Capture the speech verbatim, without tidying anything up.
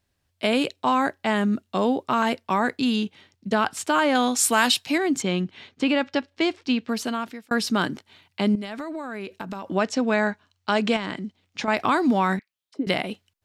A R M O I R E dot style slash parenting to get up to fifty percent off your first month and never worry about what to wear again. Try Armoire today.